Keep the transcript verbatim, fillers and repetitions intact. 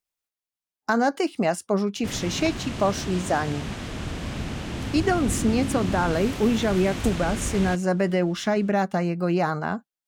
a natychmiast porzuciwszy sieci, poszli za nim. Idąc nieco dalej, ujrzał Jakuba, syna Zebedeusza i brata jego Jana,